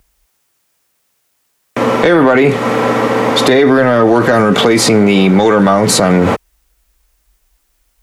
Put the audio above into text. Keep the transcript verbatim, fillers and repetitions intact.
Hey everybody, today we're going to work on replacing the motor mounts on